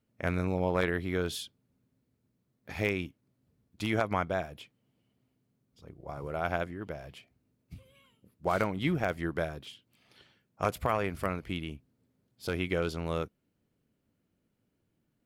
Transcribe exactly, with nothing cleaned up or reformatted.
And then a little while later, he goes, hey, do you have my badge? It's like, why would I have your badge? Why don't you have your badge? Oh, it's probably in front of the P D. So he goes and looks.